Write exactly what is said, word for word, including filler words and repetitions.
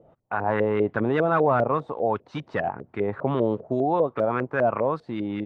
Ay, también le llaman agua de arroz o chicha, que es como un jugo claramente de arroz y